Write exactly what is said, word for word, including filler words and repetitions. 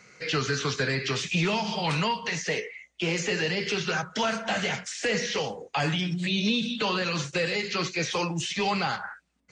de esos derechos. Y ojo, nótese que ese derecho es la puerta de acceso al infinito de los derechos que soluciona.